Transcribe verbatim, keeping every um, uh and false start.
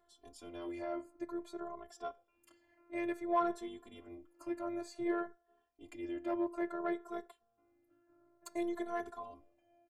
And so now we have the groups that are all mixed up. And if you wanted to, you could even click on this here. You could either double click or right click, and you can hide the column.